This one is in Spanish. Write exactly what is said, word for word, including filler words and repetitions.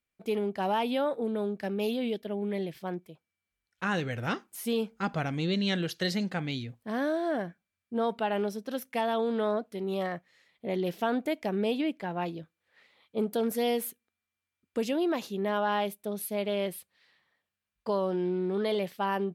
tiene un caballo, uno un camello y otro un elefante. Ah, ¿de verdad? Sí. Ah, para mí venían los tres en camello. Ah, no, para nosotros cada uno tenía elefante, camello y caballo. Entonces, pues yo me imaginaba estos seres con un elefante